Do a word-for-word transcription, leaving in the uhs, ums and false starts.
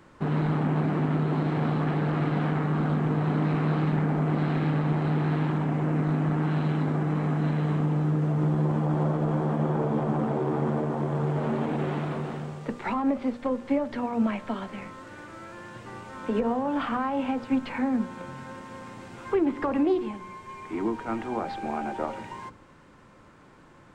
The promise is fulfilled, Toro, my father. The Old High has returned. We must go to meet him. He will come to us, Moana, daughter.